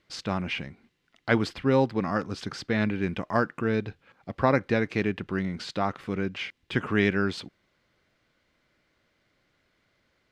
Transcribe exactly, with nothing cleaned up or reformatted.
astonishing. I was thrilled when Artlist expanded into ArtGrid, a product dedicated to bringing stock footage to creators